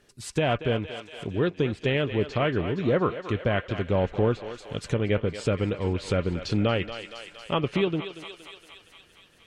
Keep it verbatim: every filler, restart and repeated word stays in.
step, and where things stand with Tiger. Will he ever get back to the golf course? That's coming up at seven oh seven tonight. On the field...